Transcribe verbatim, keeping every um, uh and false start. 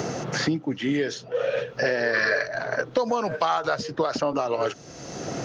cinco dias, é, tomando par da situação da loja.